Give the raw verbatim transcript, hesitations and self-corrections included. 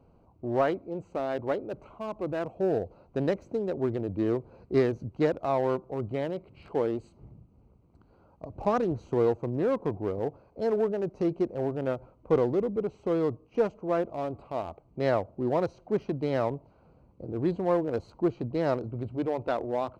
right inside, right in the top of that hole. The next thing that we're going to do is get our organic choice uh, potting soil from Miracle-Gro, and we're going to take it and we're going to put a little bit of soil just right on top. Now, we want to squish it down, and the reason why we're going to squish it down is because we don't want that rock